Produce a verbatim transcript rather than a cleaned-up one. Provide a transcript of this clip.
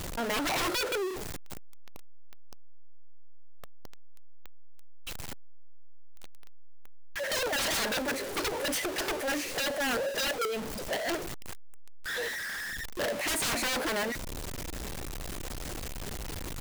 哦，没有。我都不知道，我这都不是的，都离谱。对，他小时候可能